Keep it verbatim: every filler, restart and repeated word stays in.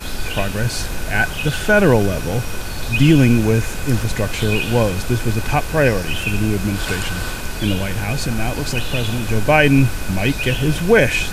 progress at the federal level dealing with infrastructure woes. This was a top priority for the new administration in the White House, and now it looks like President Joe Biden might get his wish.